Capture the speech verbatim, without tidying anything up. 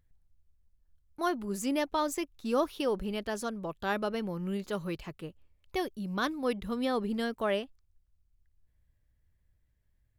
মই বুজি নাপাওঁ যে কিয় সেই অভিনেতাজন বঁটাৰ বাবে মনোনীত হৈ থাকে। তেওঁ ইমান মধ্যমীয়া অভিনয় কৰে।